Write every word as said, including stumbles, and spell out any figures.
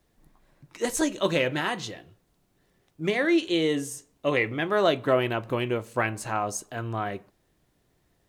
That's like, okay, imagine. Mary is, okay, remember like growing up, going to a friend's house and like